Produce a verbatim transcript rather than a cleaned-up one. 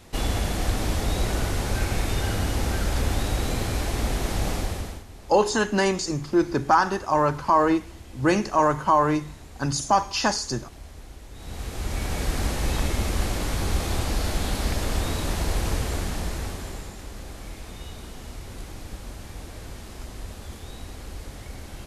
Alternate names include the banded aracari, ringed aracari, and spot-chested.